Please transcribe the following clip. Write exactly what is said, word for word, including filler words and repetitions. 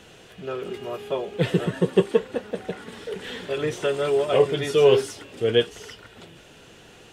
know it was my fault. So. At least I know what I Open source, but it's